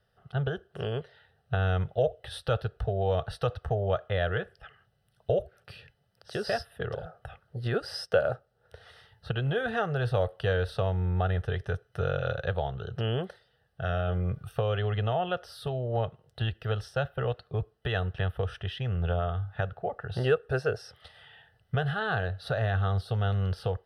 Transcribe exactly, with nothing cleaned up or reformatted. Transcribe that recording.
en bit. Mm. Um, och stött på, stött på Aerith och Just Sephiroth. Det. Just det. Så det, nu händer det saker som man inte riktigt uh, är van vid. Mm. Um, för i originalet så dyker väl Sephiroth upp egentligen först i Shinra Headquarters. Ja, precis. Men här så är han som en sorts